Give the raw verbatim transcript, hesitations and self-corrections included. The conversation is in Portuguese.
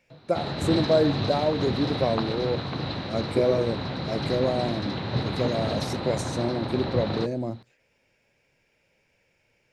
Tá, você não vai dar o devido valor àquela, àquela, àquela situação, aquele problema.